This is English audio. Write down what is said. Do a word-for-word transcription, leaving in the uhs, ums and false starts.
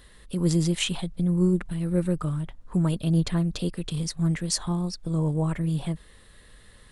It was as if she had been wooed by a river god, who might any time take her to his wondrous halls below a watery heaven.